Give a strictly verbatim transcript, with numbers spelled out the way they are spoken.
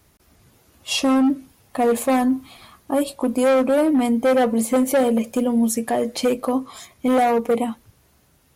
John Khalfan ha discutido brevemente la presencia del estilo musical checo en la ópera.